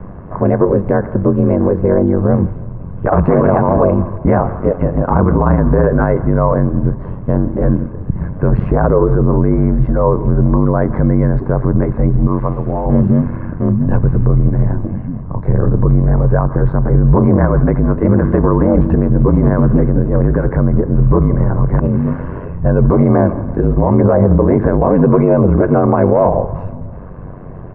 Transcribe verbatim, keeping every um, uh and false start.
Whenever it was dark, the boogeyman was there in your room. Yeah, I'll tell you what hallway. Yeah, and I would lie in bed at night, you know, and and and those shadows of the leaves, you know, with the moonlight coming in and stuff would make things move on the walls. Mm-hmm. Mm-hmm. That was the boogeyman. Okay, or the boogeyman was out there or something. The boogeyman was making, even if they were leaves to me, the boogeyman was making, the, you know, he's going to come and get the boogeyman, okay? Mm-hmm. And the boogeyman, as long as I had belief in, as long as the boogeyman was written on my walls,